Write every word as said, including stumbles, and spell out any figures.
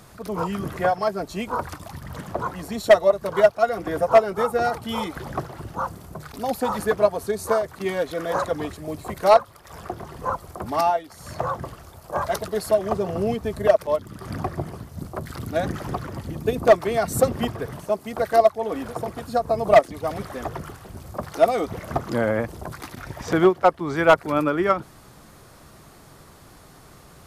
do Nilo, que é a mais antiga. Existe agora também a tailandesa. A tailandesa é a que, não sei dizer para vocês se é que é geneticamente modificado, mas é que o pessoal usa muito em criatório, né? E tem também a Sampiter. Sampiter é aquela colorida. Sampiter já está no Brasil já há muito tempo. Não é, não, Hilton? É. Você viu o tatuzeiro acuando ali, ó?